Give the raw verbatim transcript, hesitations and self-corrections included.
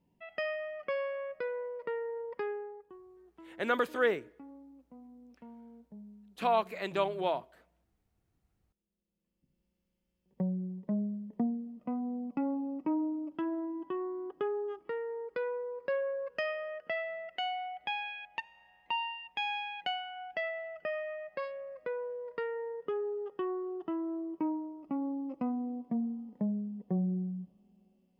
And number three, talk and don't walk.